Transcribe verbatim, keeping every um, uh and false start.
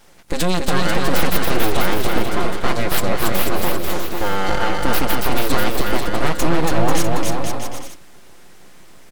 그중에 또